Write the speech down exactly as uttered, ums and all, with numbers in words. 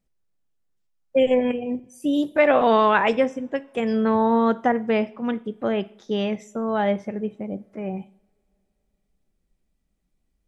Eh, sí, pero ay, yo siento que no, tal vez como el tipo de queso ha de ser diferente.